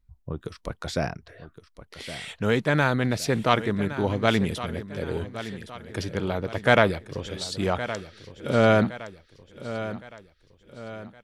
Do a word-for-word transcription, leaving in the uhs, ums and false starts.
Oikeuspaikkasääntöjä. Oikeuspaikkasääntöjä. No ei tänään mennä sen tarkemmin no tuohon välimiesmenettelyyn. Käsitellään tätä käräjäprosessia. Öö, öö, öö,